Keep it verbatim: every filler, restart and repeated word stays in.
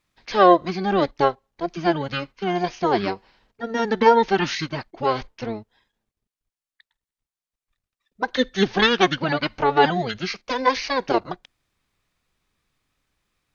Ciao, mi sono rotta. Tanti saluti, fine della storia. Non, non dobbiamo fare uscite a quattro. Ma che ti frega di quello che prova lui? Dici ti ha lasciato. Ma